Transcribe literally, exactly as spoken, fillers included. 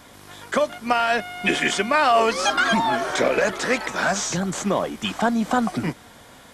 Guckt mal, eine süße Maus. Toller Trick, was? Ganz neu, die Fanny Fanten.